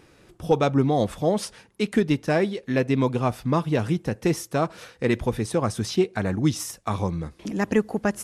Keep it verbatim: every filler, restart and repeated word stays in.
probablement en France, et que détaille la démographe Maria Rita Testa. Elle est professeure associée à la Luiss à Rome. La